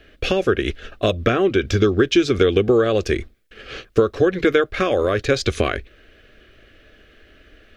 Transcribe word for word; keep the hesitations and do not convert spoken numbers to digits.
poverty abounded to the riches of their liberality. For according to their power I testify,